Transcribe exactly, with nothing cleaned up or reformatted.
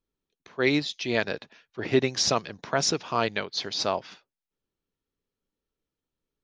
Praise Janet for hitting some impressive high notes herself.